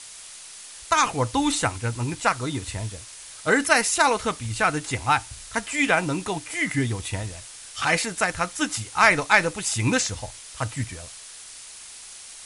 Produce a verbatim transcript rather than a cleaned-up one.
大伙都想着能嫁给有钱人，而在夏洛特笔下的简爱，她居然能够拒绝有钱人，还是在她自己爱都爱得不行的时候，她拒绝了。